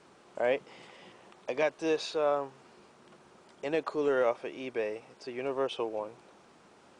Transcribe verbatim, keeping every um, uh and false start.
Alright, I got this um, intercooler off of eBay. It's a universal one.